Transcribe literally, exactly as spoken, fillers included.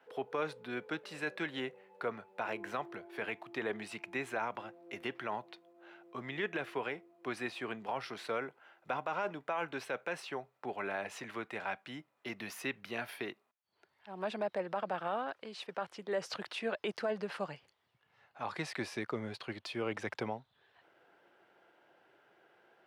propose de petits ateliers, comme par exemple faire écouter la musique des arbres et des plantes. Au milieu de la forêt, posée sur une branche au sol, Barbara nous parle de sa passion pour la sylvothérapie et de ses bienfaits. Alors moi je m'appelle Barbara et je fais partie de la structure Étoile de forêt. Alors qu'est-ce que c'est comme structure exactement ?